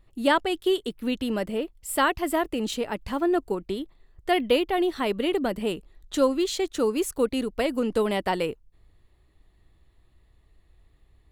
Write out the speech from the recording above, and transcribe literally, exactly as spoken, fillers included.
यापैकी इक्विटीमध्ये साठ हजार तीनशे अठ्ठावन्न कोटी तर डेट आणि हायब्रीडमध्ये चोवीसशे चोवीस कोटी रुपये गुंतवण्यात आले.